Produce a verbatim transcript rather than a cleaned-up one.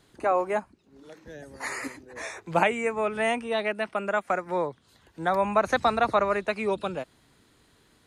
क्या हो गया? लग गए भाई। ये बोल रहे हैं कि क्या कहते हैं पंद्रह फर वो नवंबर से पंद्रह फरवरी तक ही ओपन रहे।